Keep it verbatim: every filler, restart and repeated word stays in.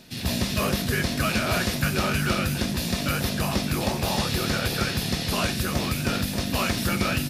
Es gibt keine echten Helden, es gab nur Marionetten. Falsche Hunde, falsche Menschen.